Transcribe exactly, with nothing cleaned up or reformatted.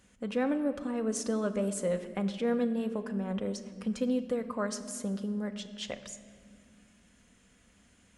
The German reply was still evasive, and German naval commanders continued their course of sinking merchant ships.